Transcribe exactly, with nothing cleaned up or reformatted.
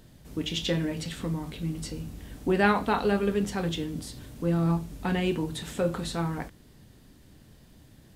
which is generated from our community. Without that level of intelligence, we are unable to focus our activity.